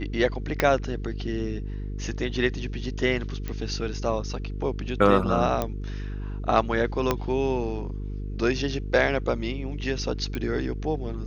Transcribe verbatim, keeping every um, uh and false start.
E é complicado também, porque você tem o direito de pedir treino pros professores e tal. Só que, pô, eu pedi o treino lá, a mulher colocou dois dias de perna pra mim, um dia só de superior, e eu, pô, mano,